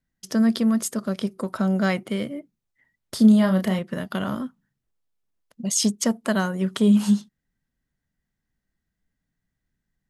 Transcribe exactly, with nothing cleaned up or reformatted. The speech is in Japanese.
人の気持ちとか結構考えて気に病むタイプだから、ま知っちゃったら余計に